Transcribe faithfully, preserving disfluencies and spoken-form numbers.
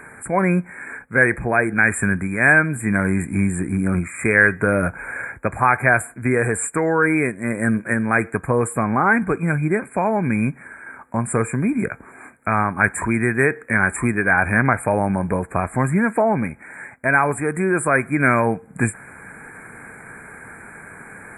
twenty. Very polite, nice in the D Ms. You know, he's, he's you know, he shared the the podcast via his story and, and, and liked the post online, but, you know, he didn't follow me on social media. Um, I tweeted it, and I tweeted at him. I follow him on both platforms. He didn't follow me. And I was going to do this, like, you know, this